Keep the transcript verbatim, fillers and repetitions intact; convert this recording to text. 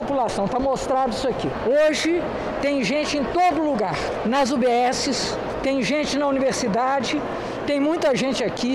População, tá mostrado isso aqui. Hoje tem gente em todo lugar, nas U B Ss, tem gente na universidade, tem muita gente aqui.